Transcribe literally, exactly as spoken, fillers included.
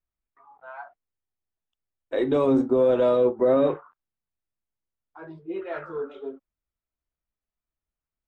They know what's going on, bro. I just did that to a nigga.